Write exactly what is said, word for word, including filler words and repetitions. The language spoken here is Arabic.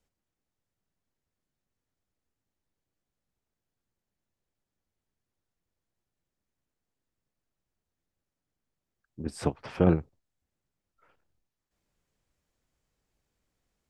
بالظبط فعلا.